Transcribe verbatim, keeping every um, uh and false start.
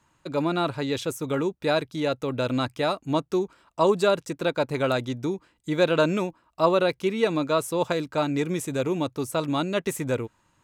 ಗಮನಾರ್ಹ ಯಶಸ್ಸುಗಳು ಪ್ಯಾರ್ ಕಿಯಾ ತೋ ಡರ್ನಾ ಕ್ಯಾ ಮತ್ತು ಔಜಾರ್ ಚಿತ್ರಕಥೆಗಳಾಗಿದ್ದು, ಇವೆರಡನ್ನೂ ಅವರ ಕಿರಿಯ ಮಗ ಸೊಹೈಲ್ ಖಾನ್ ನಿರ್ಮಿಸಿದರು ಮತ್ತು ಸಲ್ಮಾನ್ ನಟಿಸಿದರು.